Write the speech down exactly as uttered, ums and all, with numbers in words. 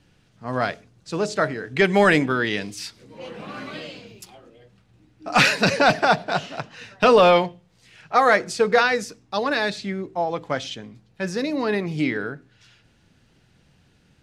All right, so let's start here. Good morning, Bereans. Good morning. Hello. All right, so guys, I want to ask you all a question. Has anyone in here